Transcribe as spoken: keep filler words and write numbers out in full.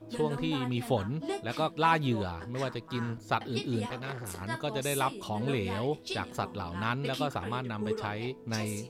ช่วงที่มีฝนแล้วก็ล่าเหยื่อไม่ว่าจะกินสัตว์อื่นๆเป็นอาหารก็จะได้รับของเหลวจากสัตว์เหล่านั้นแล้วก็สามารถนำไปใช้ใน